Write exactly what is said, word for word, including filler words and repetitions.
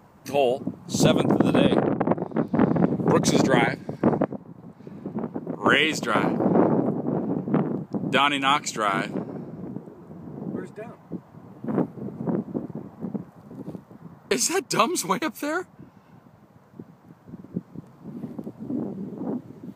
hole, seventh of the day. Brooks's drive, Ray's drive, Donnie Knox drive. Where's Don? Is that Dum's way up there?